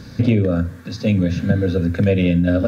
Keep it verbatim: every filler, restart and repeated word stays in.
Thank you, uh, distinguished members of the committee. And uh,